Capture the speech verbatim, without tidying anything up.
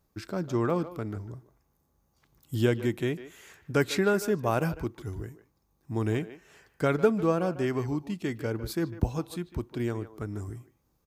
उसका जोड़ा उत्पन्न हुआ। यज्ञ के दक्षिणा से बारह पुत्र हुए। मुने कर्दम द्वारा देवहूति के गर्भ से बहुत सी पुत्रियां उत्पन्न हुई।